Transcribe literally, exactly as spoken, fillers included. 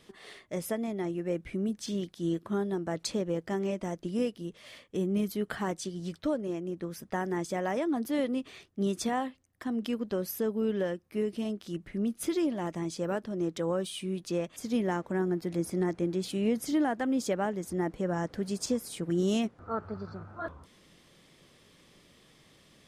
sanena yube phumiji ki khon number chebe kange da dige ki neju khaji yikto ne ni dos dana shala yang anzu ni nicha 감기고도 서구를 교ken기 비미츠리라 단 셰바톤에 저어 슈제 츠리라 고랑은 줄리스나 덴데 슈유 츠리라 담리 셰바리스나 페바 토지 치스 슈이 어 토지지